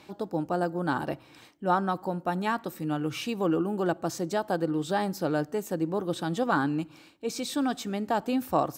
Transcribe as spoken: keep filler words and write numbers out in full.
Autopompa lagunare. Lo hanno accompagnato fino allo scivolo lungo la passeggiata dell'Usenzo all'altezza di Borgo San Giovanni e si sono cimentati in forza